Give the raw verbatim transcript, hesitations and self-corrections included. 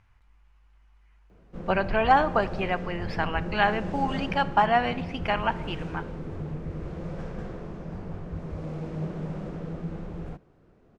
Por otro lado, cualquiera puede usar la clave pública para verificar la firma.